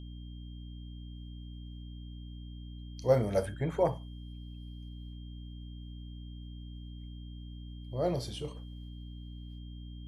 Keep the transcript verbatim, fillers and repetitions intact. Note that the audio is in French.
Ouais, mais on l'a vu qu'une fois. Ouais, non, c'est sûr.